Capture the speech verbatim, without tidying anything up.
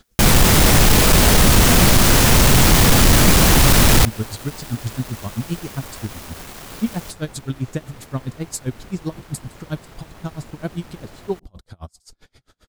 It's written and presented by me, Anthony. New episodes are released every Friday, so please like and subscribe to the podcast wherever you get your podcasts.